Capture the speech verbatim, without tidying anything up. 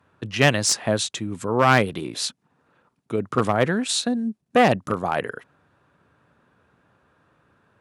A genus has two varieties, good providers and bad providers.